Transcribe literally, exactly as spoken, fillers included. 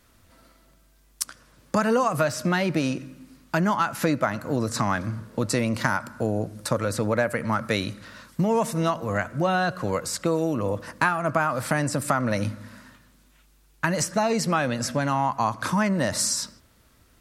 But a lot of us maybe are not at food bank all the time, or doing C A P or toddlers or whatever it might be. More often than not, we're at work or at school or out and about with friends and family. And it's those moments when our, our kindness